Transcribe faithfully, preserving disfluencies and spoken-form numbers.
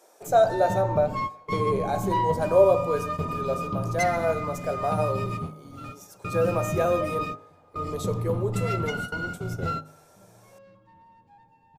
La samba eh, hace el bossa nova, pues, porque lo haces más jazz, más calmado y, y se escucha demasiado bien. Me choqueó mucho y me gustó mucho ese...